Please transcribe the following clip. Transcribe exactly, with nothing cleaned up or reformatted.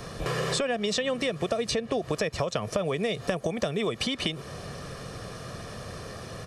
虽然民生用电不到一千度，不在调涨范围内，但国民党立委批评。